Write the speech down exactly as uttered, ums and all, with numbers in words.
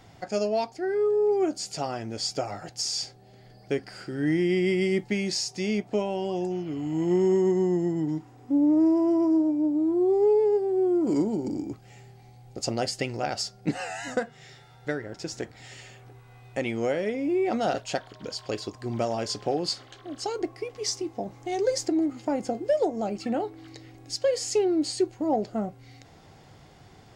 After the walkthrough, it's time to start. The creepy steeple. Ooh, ooh, ooh. That's some nice stained glass. Very artistic. Anyway, I'm gonna check this place with Goombella, I suppose. Inside the creepy steeple. At least the moon provides a little light, you know? This place seems super old, huh?